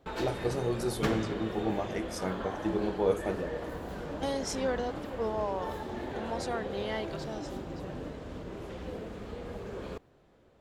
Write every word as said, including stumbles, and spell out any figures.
Las cosas dulces suelen ser un poco más exactas, tipo no podés fallar. Eh, sí, ¿verdad? Tipo, cómo se hornea y cosas así. Sí.